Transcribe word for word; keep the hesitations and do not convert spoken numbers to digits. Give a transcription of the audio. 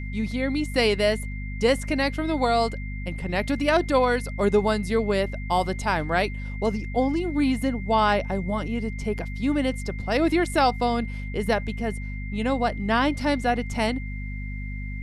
You hear me say this, disconnect from the world and connect with the outdoors or the ones you're with all the time, right? Well, the only reason why I want you to take a few minutes to play with your cell phone is that because, you know what, nine times out of ten,